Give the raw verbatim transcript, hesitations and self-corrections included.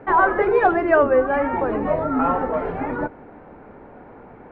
I'm taking a video of it, it's not even funny.